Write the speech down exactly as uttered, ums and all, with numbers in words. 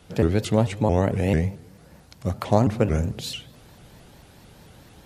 It's much more a, a confidence